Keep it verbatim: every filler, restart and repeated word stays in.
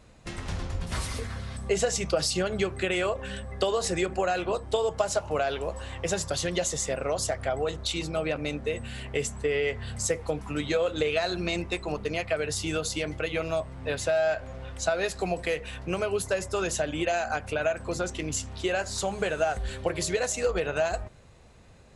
Esa situación, yo creo, todo se dio por algo, todo pasa por algo. Esa situación ya se cerró, se acabó el chisme, obviamente. Este, se concluyó legalmente como tenía que haber sido siempre. Yo no, o sea, ¿sabes? Como que no me gusta esto de salir a aclarar cosas que ni siquiera son verdad. Porque si hubiera sido verdad,